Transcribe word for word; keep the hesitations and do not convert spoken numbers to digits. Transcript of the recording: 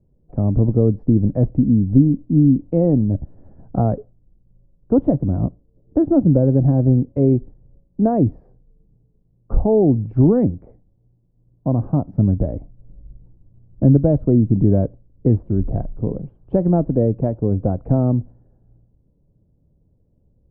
Promo code Steven, S T E V E N. Uh, go check them out. There's nothing better than having a nice, cold drink on a hot summer day. And the best way you can do that is through Cat Coolers. Check them out today, cat coolers dot com.